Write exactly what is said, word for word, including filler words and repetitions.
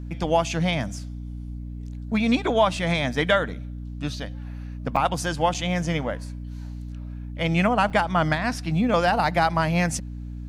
to wash your hands. Well, you need to wash your hands. They're dirty. Just saying. The Bible says wash your hands anyways. And you know what? I've got my mask, and you know that. I got my hands.